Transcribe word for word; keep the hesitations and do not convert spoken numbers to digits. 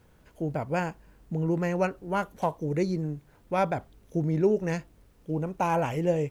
กูแบบว่ามึงรู้ไหมว่าว่าพอกูได้ยินว่าแบบกูมีลูกนะกูน้ำตาไหลเลย